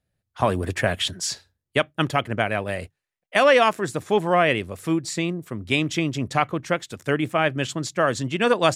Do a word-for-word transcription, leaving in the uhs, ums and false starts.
Hollywood attractions. Yep, I'm talking about L A. L A offers the full variety of a food scene, from game-changing taco trucks to thirty-five Michelin stars. And do you know that Los